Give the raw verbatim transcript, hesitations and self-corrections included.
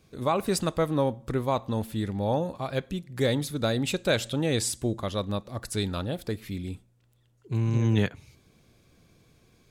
Valve jest na pewno prywatną firmą, a Epic Games wydaje mi się też. To nie jest spółka żadna akcyjna, nie? W tej chwili. Nie.